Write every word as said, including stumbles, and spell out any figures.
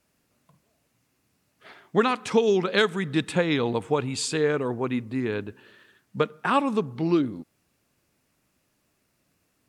We're not told every detail of what he said or what he did, but out of the blue,